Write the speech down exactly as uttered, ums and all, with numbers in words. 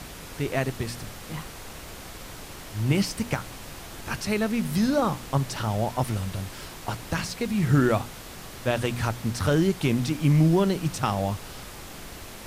Det er det bedste. Ja. Næste gang, der taler vi videre om Tower of London. Og der skal vi høre, hvad Richard den tredje gemte i murene i Tower.